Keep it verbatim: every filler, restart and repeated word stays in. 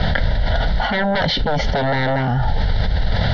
How much is the Lala?